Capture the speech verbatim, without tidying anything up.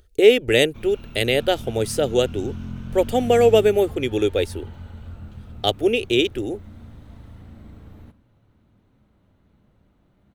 এই ব্ৰেণ্ডটোত এনে এটা সমস্যা হোৱাটো প্ৰথমবাৰৰ বাবে মই শুনিবলৈ পাইছোঁ। আপুনি এইটো